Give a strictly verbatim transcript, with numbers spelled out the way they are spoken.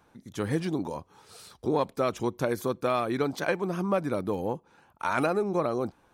저 해주는 거. 고맙다, 좋다, 했었다 이런 짧은 한마디라도 안 하는 거랑은